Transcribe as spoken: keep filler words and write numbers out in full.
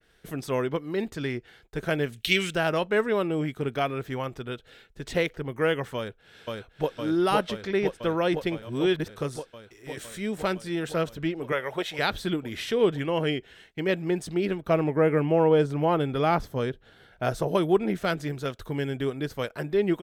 different story, but mentally to kind of give that up. Everyone knew he could have got it if he wanted it, to take the McGregor fight. But logically, it's the right thing to do, because if you fancy yourself to beat McGregor, which he absolutely should, you know, he, he made mincemeat of Conor McGregor in more ways than one in the last fight. Uh, so why wouldn't he fancy himself to come in and do it in this fight? And then you